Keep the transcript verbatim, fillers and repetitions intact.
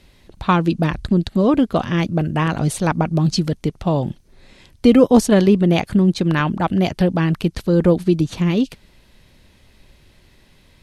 ផលវិបាកធ្ងន់ធ្ងរឬក៏អាចបណ្ដាលឲ្យស្លាប់បាត់បង់ជីវិតទៀតផងទារកអូស្ត្រាលីម្នាក់ក្នុងចំណោមដប់នាក់ត្រូវបានគេធ្វើរោគវិនិច្ឆ័យ